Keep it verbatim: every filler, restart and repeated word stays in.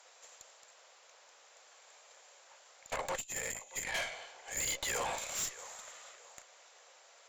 Рабочее видео.